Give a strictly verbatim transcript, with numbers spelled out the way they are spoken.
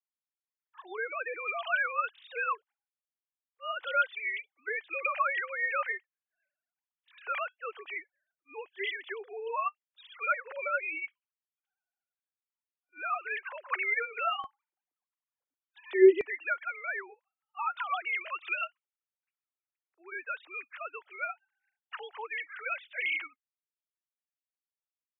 家族がここで暮らしている。